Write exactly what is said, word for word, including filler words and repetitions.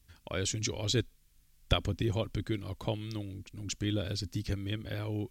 Og jeg synes jo også, at der på det hold begynder at komme nogle, nogle spillere. Altså Dika Mem er jo